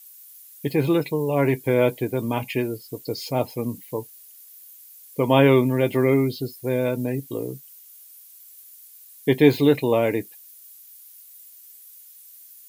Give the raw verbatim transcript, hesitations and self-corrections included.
It is little I repair to the matches of the southern folk, though my own red roses there may blow. It is little I repair.